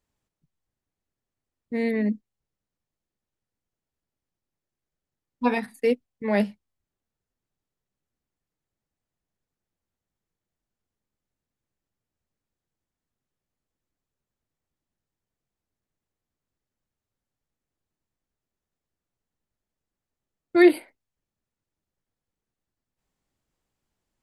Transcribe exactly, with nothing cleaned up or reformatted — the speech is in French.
Hmm. Traversée, ouais. Oui.